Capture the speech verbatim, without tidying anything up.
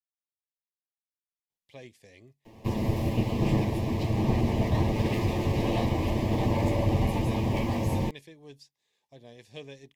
play thing. And if it was, I don't know, if Hullet had